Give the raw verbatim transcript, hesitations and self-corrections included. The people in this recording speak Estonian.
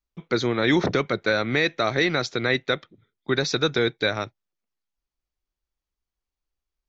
Õppesuuna juhtõpetaja Meeta Heinaste näitab, kuidas seda tööd teha.